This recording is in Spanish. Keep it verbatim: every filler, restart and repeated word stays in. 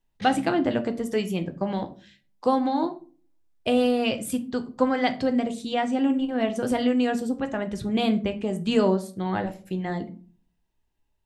Básicamente lo que te estoy diciendo, como, como eh, si tú, como la- tu energía hacia el universo, o sea, el universo supuestamente es un ente que es Dios, ¿no? A la final.